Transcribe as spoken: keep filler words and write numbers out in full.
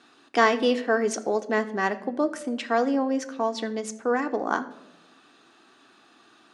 Guy gave her his old mathematical books, and Charlie always calls her Miss Parabola.